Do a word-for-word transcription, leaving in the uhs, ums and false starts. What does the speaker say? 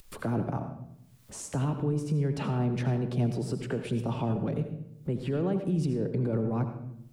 forgot about. Stop wasting your time trying to cancel subscriptions the hard way. Make your life easier and go to rock